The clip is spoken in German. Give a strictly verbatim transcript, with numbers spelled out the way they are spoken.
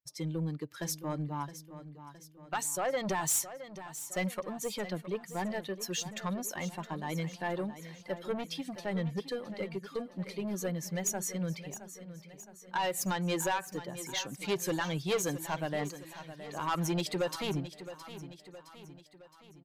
aus den Lungen gepresst worden war. »Was soll denn das?« Sein verunsicherter Blick wanderte zwischen Thomas' einfacher Leinenkleidung, der primitiven kleinen Hütte und der gekrümmten Klinge seines Messers hin und her. »Als man mir sagte, dass Sie schon viel zu lange hier sind, Sutherland, da haben Sie nicht übertrieben.«